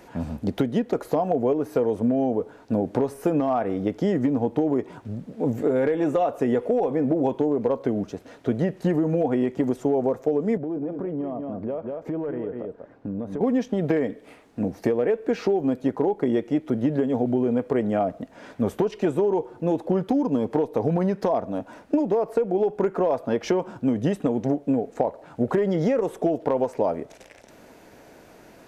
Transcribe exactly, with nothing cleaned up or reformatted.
Угу. І тоді так само велися розмови ну, про сценарій, який він готовий, в реалізації якого він був готовий брати участь. Тоді ті вимоги, які висував Варфоломій, були неприйнятні для Філарета. На сьогоднішній день ну, Філарет пішов на ті кроки, які тоді для нього були неприйнятні. Ну, з точки зору ну, от культурної, просто гуманітарної, ну да, це було прекрасно. Якщо ну, дійсно, от, ну, факт, в Україні є розкол в православ'ї.